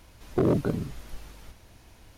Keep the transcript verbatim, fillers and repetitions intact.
Bogen